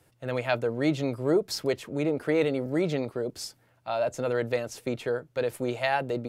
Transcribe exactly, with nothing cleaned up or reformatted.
And then we have the region groups, which we didn't create any region groups. Uh, that's another advanced feature. But if we had, they'd be